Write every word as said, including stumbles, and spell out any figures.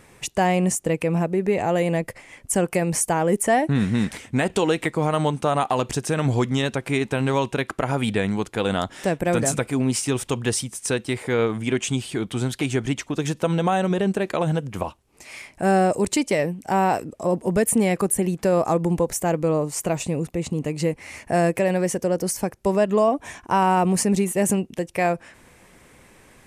Stein s trackem Habibi, ale jinak celkem stálice. Hmm, ne tolik jako Hannah Montana, ale přece jenom hodně taky trendoval track Praha-Vídeň od Kalina. To je pravda. Ten se taky umístil v top desítce těch výročních tuzemských žebříčků, takže tam nemá jenom jeden track, ale hned dva. Uh, určitě a obecně jako celý to album Popstar bylo strašně úspěšný, takže uh, Kalinovi se to letos fakt povedlo a musím říct, já jsem teďka